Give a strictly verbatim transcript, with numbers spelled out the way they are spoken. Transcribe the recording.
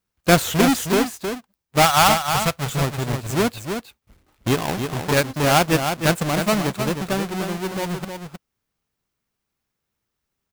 Das Schlimmste war A, das hat man schon mal thematisiert. Hier auch. Hier auch. Der, der, der, der ganz am Anfang, der Toilettengang, den man jeden Morgen